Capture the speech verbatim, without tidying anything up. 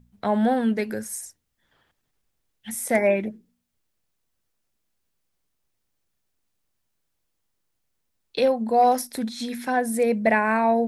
Almôndegas? Sério. Eu gosto de fazer brau.